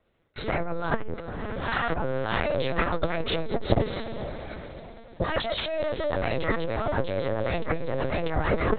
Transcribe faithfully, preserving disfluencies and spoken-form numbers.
Caroline, Caroline, how great Jesus is. Watch the series in the main, how you know, Jesus in the main, Jesus in the main right now.